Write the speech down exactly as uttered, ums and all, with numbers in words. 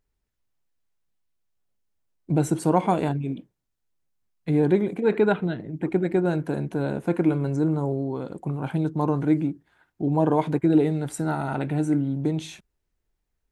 بس بصراحة يعني هي رجل كده كده احنا، انت كده كده انت انت فاكر لما نزلنا وكنا رايحين نتمرن رجل، ومرة واحدة كده لقينا نفسنا على جهاز البنش.